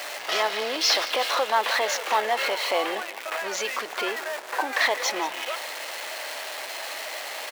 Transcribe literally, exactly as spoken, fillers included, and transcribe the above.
Bienvenue sur quatre-vingt-treize point neuf F M, vous écoutez concrètement.